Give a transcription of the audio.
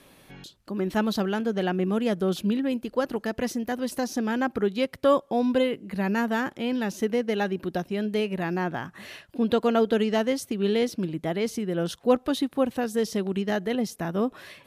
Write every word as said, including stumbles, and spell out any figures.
Comenzamos hablando de la Memoria dos mil veinticuatro que ha presentado esta semana Proyecto Hombre Granada en la sede de la Diputación de Granada. Junto con autoridades civiles, militares y de los cuerpos y fuerzas de seguridad del Estado,